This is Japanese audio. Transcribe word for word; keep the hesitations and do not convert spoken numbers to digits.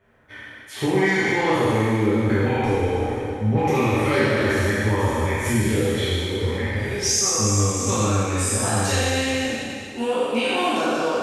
そういう怖さという、なんかもっと、もっとなんか深いですね、怖さがね、数字だけ知ることね。そう、そうなんですよ。あっちゃんも、日本だと